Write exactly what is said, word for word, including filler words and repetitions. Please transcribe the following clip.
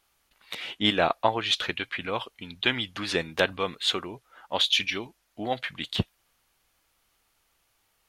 Il a enregistré depuis lors une demi-douzaine d'albums solo, en studio ou en public.